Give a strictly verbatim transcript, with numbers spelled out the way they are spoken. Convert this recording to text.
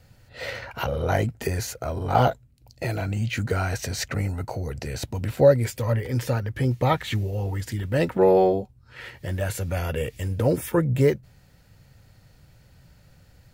I like this a lot, and I need you guys to screen record this. But before I get started, inside the pink box, you will always see the bankroll, and that's about it. And don't forget